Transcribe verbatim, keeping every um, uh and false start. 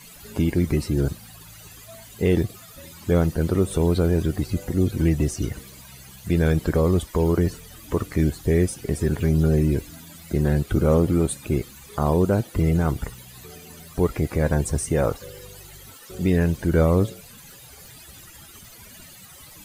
Tiro y de Sidón. Él, levantando los ojos hacia sus discípulos, les decía: Bienaventurados los pobres, porque de ustedes es el reino de Dios. Bienaventurados los que ahora tienen hambre, porque quedarán saciados. Bienaventurados